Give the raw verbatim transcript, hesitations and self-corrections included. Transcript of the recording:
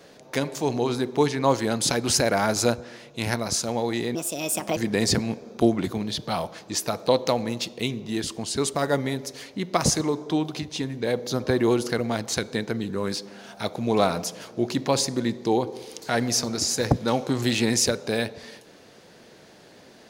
Campo Formoso, depois de nove anos, sai do Serasa em relação ao I N S S, a Previdência Pública Municipal. Está totalmente em dias com seus pagamentos e parcelou tudo que tinha de débitos anteriores, que eram mais de setenta milhões acumulados, o que possibilitou a emissão dessa certidão com vigência até